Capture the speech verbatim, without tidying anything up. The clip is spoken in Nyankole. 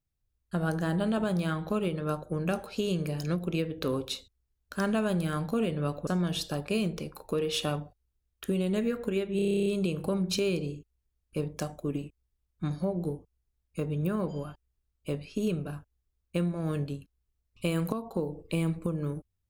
Abaganda n'abanyankore nibakunda kuhinga n'okurya ebitookye kandi abanyankore nibakozesa amajuta g'ente kukora eshabu. Twine n'ebyokurya ebindi nk'omuceeri, ebitakuri, muhogo, ebinyoobwa, ebihimba, emondi, enkoko, empunu,